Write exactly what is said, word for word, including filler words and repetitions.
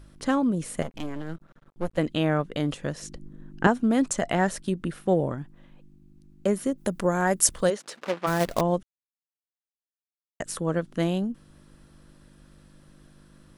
"Tell me," said Anna, with an air of interest. "I've meant to ask you before. Is it the bride's place to provide all that sort of thing?"